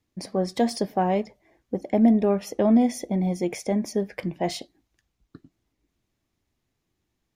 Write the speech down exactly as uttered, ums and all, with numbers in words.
was justified with Emmendorf's illness and his extensive confession.